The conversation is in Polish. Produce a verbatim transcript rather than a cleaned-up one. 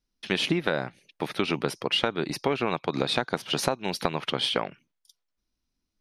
Śmieszliwe, powtórzył bez potrzeby i spojrzał na Podlasiaka z przesadną stanowczością.